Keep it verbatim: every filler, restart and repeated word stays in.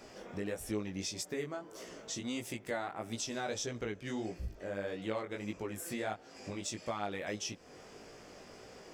delle azioni di sistema, significa avvicinare sempre più eh, gli organi di polizia municipale ai cittadini